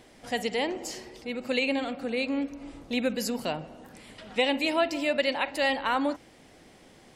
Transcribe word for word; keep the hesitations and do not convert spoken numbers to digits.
Herr Präsident, liebe Kolleginnen und Kollegen, liebe Besucher! Während wir heute hier über den aktuellen Armuts